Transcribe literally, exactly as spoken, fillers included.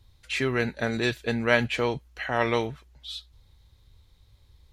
children and live in Rancho Palos.